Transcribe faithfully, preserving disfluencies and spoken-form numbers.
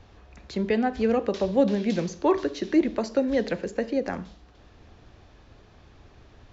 Чемпионат Европы по водным видам спорта четыре по сто метров эстафета.